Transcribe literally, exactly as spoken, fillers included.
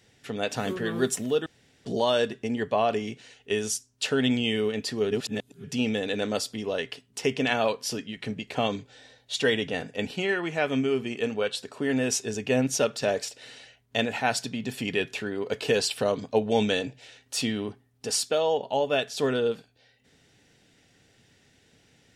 from that time mm-hmm. period, where it's literally blood in your body is turning you into a demon, and it must be like taken out so that you can become straight again. And here we have a movie in which the queerness is again subtext, and it has to be defeated through a kiss from a woman to dispel all that sort of